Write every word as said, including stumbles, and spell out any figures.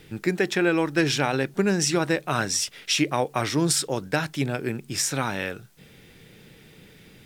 în cântecele lor de jale până în ziua de azi și au ajuns o datină în Israel.